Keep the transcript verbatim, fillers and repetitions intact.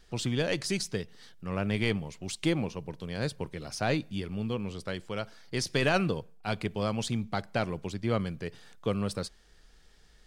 posibilidad existe, no la neguemos, busquemos oportunidades porque las hay y el mundo nos está ahí fuera esperando a que podamos impactarlo positivamente con nuestras